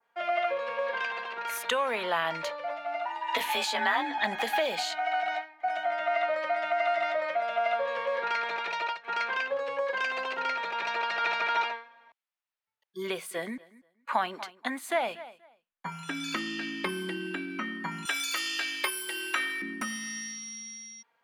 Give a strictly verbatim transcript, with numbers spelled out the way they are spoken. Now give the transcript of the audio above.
Storyland. The Fisherman and the Fish. Listen, point and say.